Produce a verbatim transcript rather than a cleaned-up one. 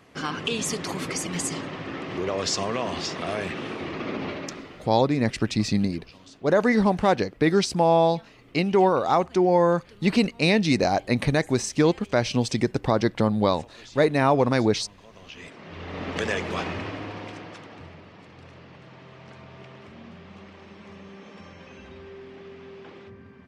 Et il se trouve que c'est ma sœur. De la ressemblance, ah ouais. Quality and expertise you need. Whatever your home project, big or small, indoor or outdoor, you can Angie that and connect with skilled professionals to get the project done well. Right now, one of my wishes.